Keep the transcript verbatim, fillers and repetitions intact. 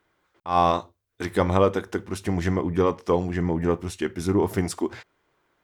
A říkám, hele, tak, tak prostě můžeme udělat to, můžeme udělat prostě epizodu o Finsku.